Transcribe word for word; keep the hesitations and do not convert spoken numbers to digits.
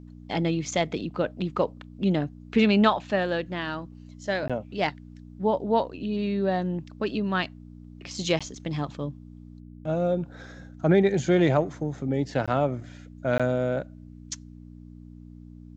I know you've said that you've got you've got you know presumably not furloughed now. So no. yeah, what what you um what you might suggest that's been helpful? Um, I mean, it was really helpful for me to have uh,